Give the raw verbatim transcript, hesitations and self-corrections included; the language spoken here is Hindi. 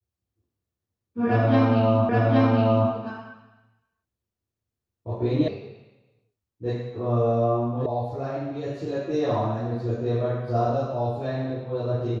ओपिनियन देख, अ, मुझे ऑफलाइन भी अच्छी लगती है, ऑनलाइन भी अच्छी लगती है, बट ज्यादातर ऑफलाइन मेरे को ज्यादा ठीक